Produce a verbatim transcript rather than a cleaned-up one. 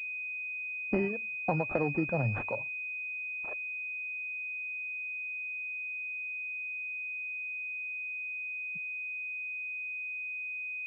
えー、あんまカラオケ行かないんですか？